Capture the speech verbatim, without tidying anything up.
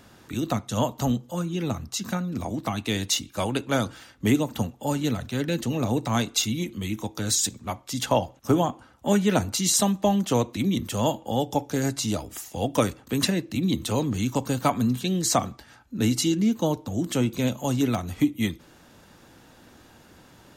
表達咗同愛爾蘭之間紐帶嘅持久力量。美國同愛爾蘭嘅呢一種紐帶始於美國嘅成立之初。佢話愛爾蘭之心幫助點燃咗我國嘅自由火炬，並且係點燃咗美國嘅革命精神。嚟自呢個島嶼嘅愛爾蘭血緣